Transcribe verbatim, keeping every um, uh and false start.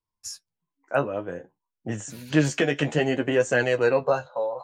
I love it. He's just gonna continue to be a Sunny little butthole.